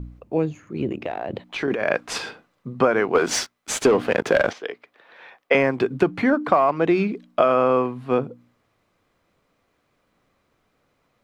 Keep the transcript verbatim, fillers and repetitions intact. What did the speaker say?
was really good. True that, but it was still fantastic. And the pure comedy of